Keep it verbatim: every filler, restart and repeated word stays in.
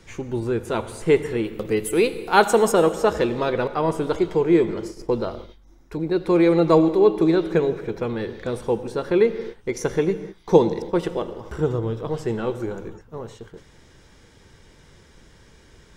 შუბლზეც აქვს თეთრი ბეწვი. არც ამას არ აქვს სახელი, მაგრამ ამას ვეძახით თორიევნას, ხო და თუ გინდა თორიევნა დავუტოვოთ, თუ გინდა თქვენ მოვფიქროთ რამე განსხვავებული სახელი, ეგ სახელი გქონდეთ. ხო შეყვარდება. ხელა მოიწვა, ამას ენა აქვს გარეთ. ამას შეხე.